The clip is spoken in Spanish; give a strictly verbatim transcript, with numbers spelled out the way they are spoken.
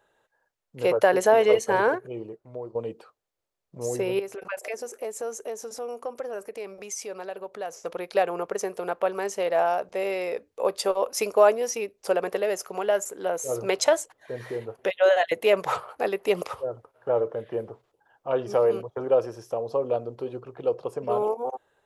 Me ¿Qué tal parece esa belleza? supremamente ¿Ah? increíble, muy bonito, muy Sí, bonito. es lo que pasa es que esos, esos, esos son con personas que tienen visión a largo plazo, porque claro, uno presenta una palma de cera de ocho, cinco años y solamente le ves como las, las Claro, mechas, te entiendo, pero dale tiempo, dale tiempo. claro, claro, te entiendo. Ay, Isabel, Ujú. muchas gracias. Estamos hablando, entonces yo creo que la otra semana No.